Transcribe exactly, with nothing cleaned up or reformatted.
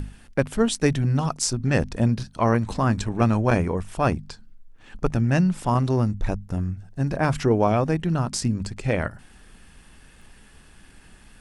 At first they do not submit and are inclined to run away or fight, but the men fondle and pet them, and after a while they do not seem to care.